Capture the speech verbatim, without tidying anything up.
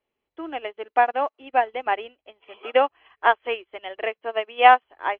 túneles del Pardo y Valdemarín en sentido A seis. En el resto de vías a